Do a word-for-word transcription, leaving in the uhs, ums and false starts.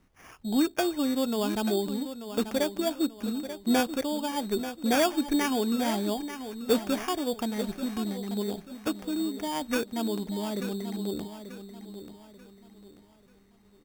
Ngui aihũirwo nĩ wara mũru, ĩkĩrekio hutu na ĩkĩrũga thĩ, nayo hutu na hũni yayo ĩkĩharũrũka na thibindi nene mũno, ĩkĩringa thĩ na mũrurumo warĩ mũnene mũno.